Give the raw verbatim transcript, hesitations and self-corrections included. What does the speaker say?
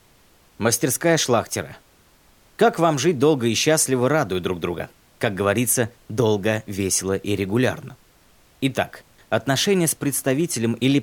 Мастерская Шлахтера. Как вам жить долго и счастливо, радуя друг друга? Как говорится, долго, весело и регулярно. Итак, отношения с представителем или